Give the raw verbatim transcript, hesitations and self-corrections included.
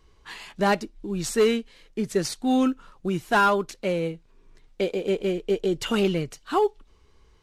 that we say it's a school without a a, a, a, a toilet. How